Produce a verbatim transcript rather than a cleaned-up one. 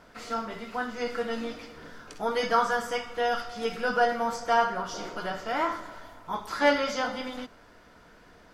Mais du point de vue économique, on est dans un secteur qui est globalement stable en chiffre d'affaires, en très légère diminution.